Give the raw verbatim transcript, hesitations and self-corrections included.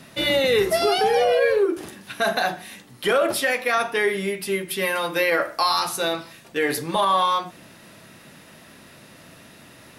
Go check out their YouTube channel. They are awesome. There's Mom.